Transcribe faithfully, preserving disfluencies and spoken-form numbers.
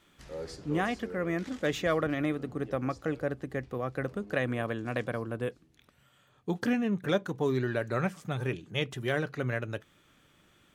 ஞாயிற்றுக்கிழமையன்று ரஷ்யாவுடன் இணைவது குறித்த மக்கள் கருத்து கேட்பு வாக்கெடுப்பு கிரைமியாவில் நடைபெறவுள்ளது. உக்ரைனின் கிழக்கு பகுதியில் உள்ள டொனெட்ஸ்க் நகரில் நேற்று வியாழக்கிழமை நடந்த